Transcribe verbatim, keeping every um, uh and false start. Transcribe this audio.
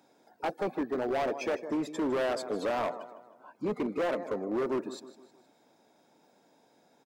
I think you're going to want to check these two rascals out. You can get them from a river to